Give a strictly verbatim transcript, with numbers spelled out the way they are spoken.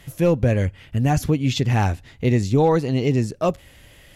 Feel better, and that's what you should have. It is yours, and it is up